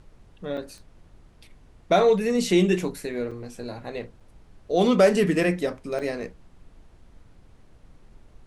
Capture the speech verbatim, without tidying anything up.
Evet. Ben o dizinin şeyini de çok seviyorum mesela. Hani onu bence bilerek yaptılar yani.